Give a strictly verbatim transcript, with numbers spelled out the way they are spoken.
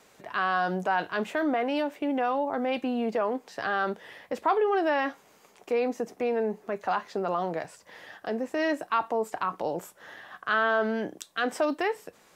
um, that I'm sure many of you know, or maybe you don't. Um, it's probably one of the games that's been in my collection the longest, and this is Apples to Apples. Um, and so this